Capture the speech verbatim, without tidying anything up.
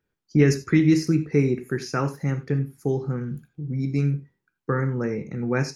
He has previously played for Southampton, Fulham, Reading, Burnley and West